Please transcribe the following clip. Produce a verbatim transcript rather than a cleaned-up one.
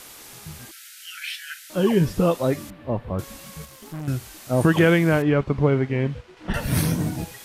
I need to stop, like... Oh, fuck. Oh, Forgetting fuck. that you have to play the game.